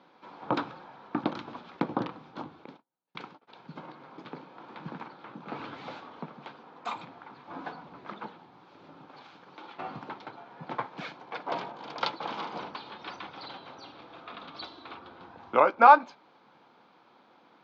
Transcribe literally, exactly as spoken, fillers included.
Leutnant!